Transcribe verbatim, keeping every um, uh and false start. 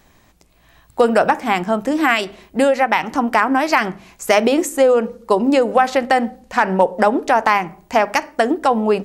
Quân đội Bắc Hàn hôm thứ Hai đưa ra bản thông cáo nói rằng sẽ biến Seoul cũng như Washington thành một đống tro tàn theo cách tấn công nguyên